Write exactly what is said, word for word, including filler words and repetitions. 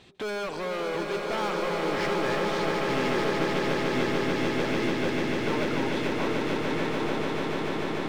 Au départ, jeunesse, et petit à petit, on va commencer par le